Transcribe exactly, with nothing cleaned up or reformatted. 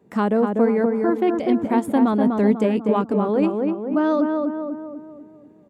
Cado, for your perfect impress them on the third date guacamole? Well,